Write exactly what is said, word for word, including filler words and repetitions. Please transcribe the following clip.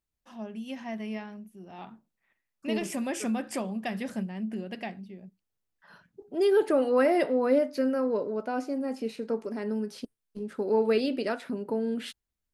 好厉害的样子啊！那个什么什么种，感觉很难得的感觉。那个种我也我也真的我我到现在其实都不太弄得清清楚。我唯一比较成功